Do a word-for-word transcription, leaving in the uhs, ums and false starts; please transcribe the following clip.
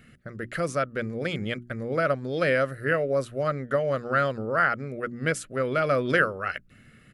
And because I'd been lenient and let 'em live, here was one going round riding with Miss Willella Learight.